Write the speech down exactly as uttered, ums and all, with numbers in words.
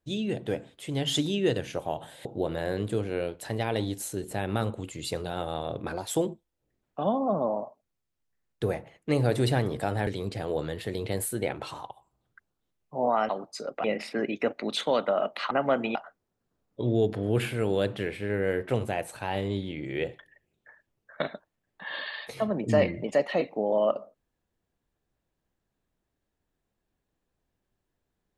一月，对，去年十一月的时候，我们就是参加了一次在曼谷举行的马拉松。哦，对，那个就像你刚才凌晨，我们是凌晨四点跑。哇，跑者吧也是一个不错的跑。那么你我不是，我只是重在参与。那么你在嗯，你在泰国